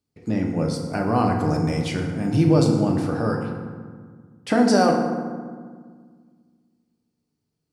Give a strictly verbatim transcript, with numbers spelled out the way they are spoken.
Name was ironical in nature, and he wasn't one for hurry. Turns out